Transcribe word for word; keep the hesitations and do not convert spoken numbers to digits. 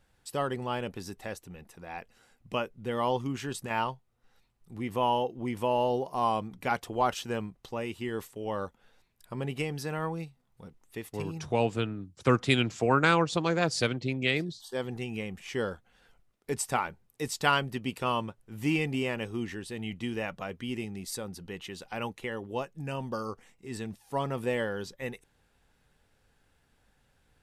starting lineup is a testament to that. But they're all Hoosiers now. We've all we've all um, got to watch them play here for how many games in are we? What, fifteen? We're twelve and thirteen and four now or something like that. seventeen games? seventeen games, sure. It's time. It's time to become the Indiana Hoosiers, and you do that by beating these sons of bitches. I don't care what number is in front of theirs. And